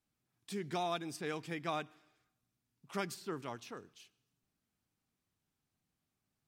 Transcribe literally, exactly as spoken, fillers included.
to God and say, okay, God, Craig served our church.